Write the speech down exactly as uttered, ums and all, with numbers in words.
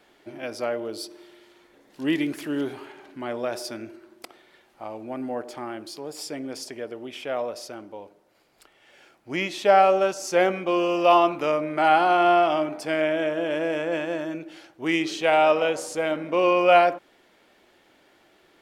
As I was reading through my lesson uh, one more time, so let's sing this together. We shall assemble. We shall assemble on the mountain. We shall assemble at